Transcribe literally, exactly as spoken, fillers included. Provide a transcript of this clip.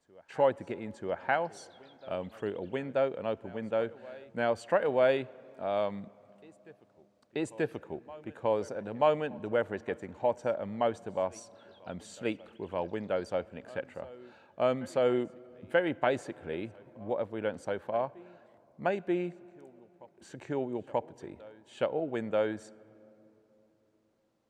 Tried to get into a house um, through a window, an open window. Now, straight away, um, it's difficult because at the moment the weather is getting hotter and most of us um, sleep with our windows open, et cetera. Um, so, very basically, what have we learned so far? Maybe secure your property, shut all windows,